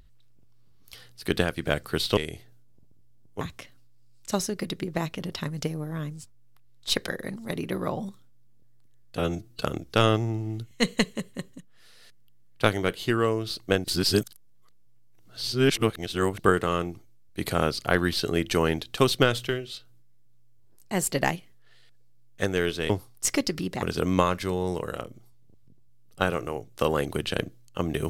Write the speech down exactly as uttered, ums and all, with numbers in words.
It's good to have you back, Crystal. Back. It's also good to be back at a time of day where I'm chipper and ready to roll. Dun, dun, dun. Talking about heroes, men, this is looking as zero bird on because I recently joined Toastmasters. As did I. And there's a... It's good to be back. What is it, a module or a... I don't know the language. I'm, I'm new.